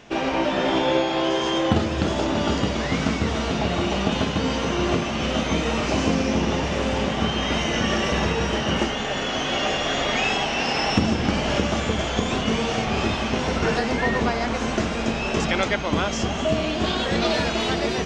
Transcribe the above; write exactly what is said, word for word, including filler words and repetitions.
Es que no quepo más.